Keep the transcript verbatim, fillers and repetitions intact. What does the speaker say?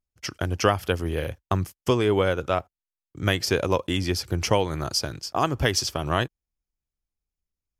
and a draft every year. I'm fully aware that that makes it a lot easier to control in that sense. I'm a Pacers fan, right?